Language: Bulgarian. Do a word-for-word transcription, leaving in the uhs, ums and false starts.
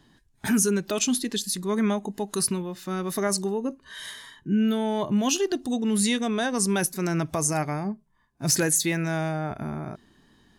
За неточностите ще си говорим малко по-късно в, в разговорът, но може ли да прогнозираме разместване на пазара вследствие на